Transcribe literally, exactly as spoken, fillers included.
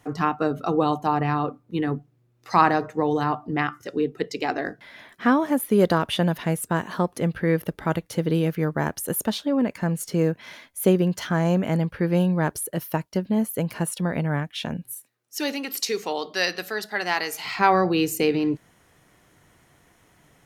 on top of a well thought out, you know, product rollout map that we had put together. How has the adoption of HighSpot helped improve the productivity of your reps, especially when it comes to saving time and improving reps' effectiveness in customer interactions? So I think it's twofold. The the first part of that is how are we saving